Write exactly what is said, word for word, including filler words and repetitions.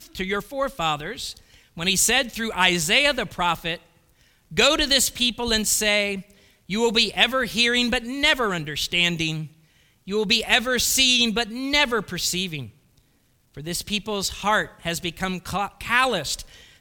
to your forefathers when he said through Isaiah the prophet, go to this people and say, you will be ever hearing but never understanding. You will be ever seeing but never perceiving. For this people's heart has become calloused.